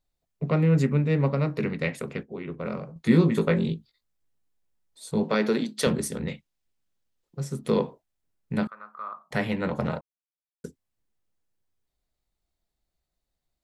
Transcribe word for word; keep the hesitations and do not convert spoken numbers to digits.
お金を自分で賄ってるみたいな人結構いるから、土曜日とかに、そう、バイトで行っちゃうんですよね。そうすると、なかなか大変なのかな。